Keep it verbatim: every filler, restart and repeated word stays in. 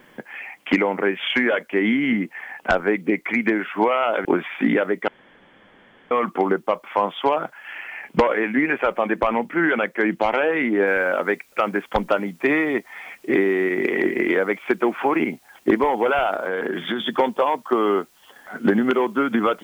qui l'ont reçu, accueilli avec des cris de joie, aussi avec un pour le pape François. Bon, et lui ne s'attendait pas non plus à un accueil pareil, euh, avec tant de spontanéité et, et avec cette euphorie. Et bon, voilà, euh, je suis content que le numéro deux du Vatican